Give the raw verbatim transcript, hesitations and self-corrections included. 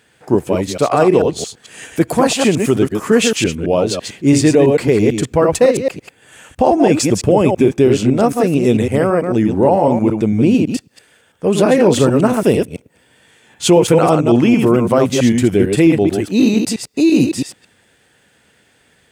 sacrifice to idols. The question for the Christian was, is it okay to partake? Paul makes the point that there's nothing inherently wrong with the meat. Those idols are nothing. So if an unbeliever invites you to their table to eat, eat.